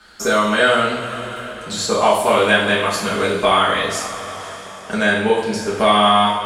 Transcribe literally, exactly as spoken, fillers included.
They're on my own, just thought I'll follow them, they must know where the bar is. And then walked into the bar,